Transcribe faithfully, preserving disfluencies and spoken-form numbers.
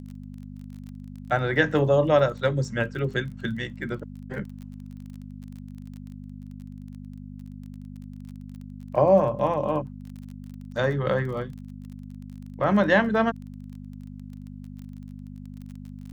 انا رجعت بدور له على افلام وسمعت له فيلم فيلمين كده. اه اه اه ايوه ايوه ايوه. وعمل يعمل ده.